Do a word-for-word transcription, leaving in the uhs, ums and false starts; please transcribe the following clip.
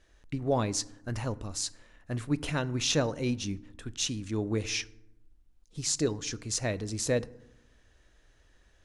Be wise and help us, and if we can, we shall aid you to achieve your wish." He still shook his head as he said,